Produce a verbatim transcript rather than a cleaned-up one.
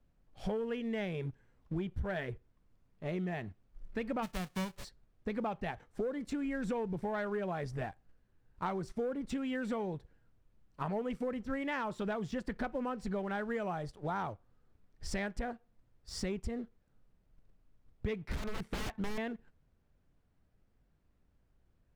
holy name we pray. Amen. Think about that, folks. Think about that. forty-two years old before I realized that. I was forty-two years old. I'm only forty-three now, so that was just a couple months ago when I realized, wow, Santa, Satan, big cuddly fat man,